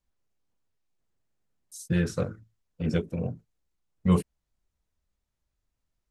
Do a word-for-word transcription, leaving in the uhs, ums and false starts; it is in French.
C'est ça, exactement. Mais au